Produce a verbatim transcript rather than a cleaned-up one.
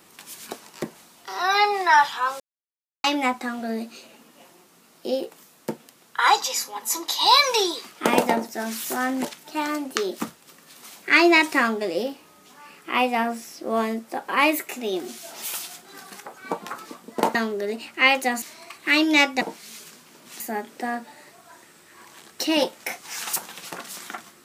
I'm not hungry. I'm not hungry. It, I just want some candy. I just want candy. I'm not hungry. I just want the ice cream. Hungry. I just. I'm not the, the cake.